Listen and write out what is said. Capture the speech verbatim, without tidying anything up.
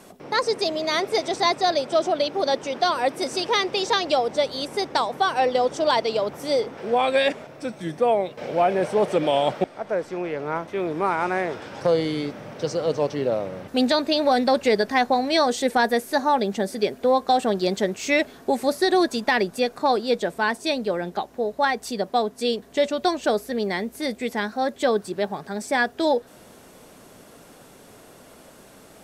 当时几名男子就是在这里做出离谱的举动，而仔细看地上有着疑似倒放而流出来的油渍。哇个，这举动我还能说什么？啊，得伤人啊，伤人嘛安尼，可以就是恶作剧的。民众听闻都觉得太荒谬。事发在四号凌晨四点多，高雄盐埕区五福四路及大里街口，业者发现有人搞破坏，气得报警，追出动手，四名男子聚餐喝酒，几杯黄汤下肚。